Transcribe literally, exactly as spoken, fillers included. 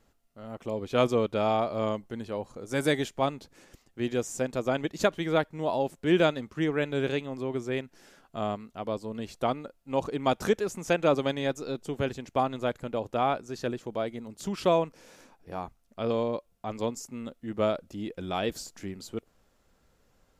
Ja, glaube ich. Also da äh, bin ich auch sehr, sehr gespannt, wie das Center sein wird. Ich habe es, wie gesagt, nur auf Bildern im Pre-Rendering und so gesehen, ähm, aber so nicht. Dann noch in Madrid ist ein Center, also wenn ihr jetzt äh, zufällig in Spanien seid, könnt ihr auch da sicherlich vorbeigehen und zuschauen. Ja, also ansonsten über die Livestreams wird